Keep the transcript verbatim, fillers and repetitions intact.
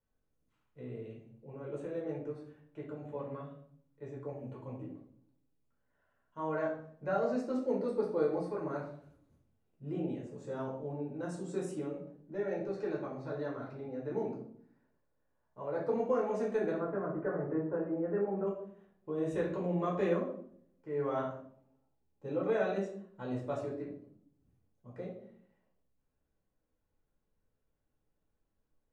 eh, uno de los elementos que conforma ese conjunto continuo. Ahora, dados estos puntos, pues podemos formar líneas, o sea, una sucesión de eventos que las vamos a llamar líneas de mundo. Ahora, ¿cómo podemos entender matemáticamente estas líneas de mundo? Puede ser como un mapeo que va de los reales al espacio-tiempo. ¿Ok?